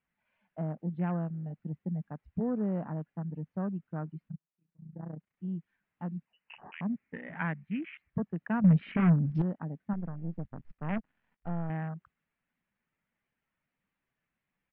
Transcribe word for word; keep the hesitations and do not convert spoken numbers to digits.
e, udziałem Krystyny Kacpury, Aleksandry Solik, Klaudii Gonzalez i Alicji. A dziś spotykamy się z Aleksandrą Józefowską, e,